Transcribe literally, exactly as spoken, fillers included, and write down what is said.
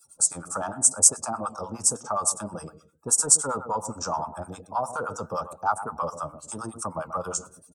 Esteemed friends, I sit down with Elisa Charles Finley, the sister of Botham Jean and the author of the book After Botham, Healing from My Brother's